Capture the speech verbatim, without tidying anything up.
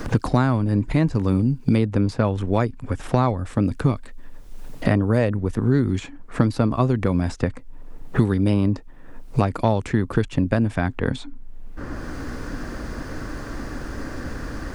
The clown and Pantaloon made themselves white with flour from the cook, and red with rouge from some other domestic, who remained, like all true Christian benefactors.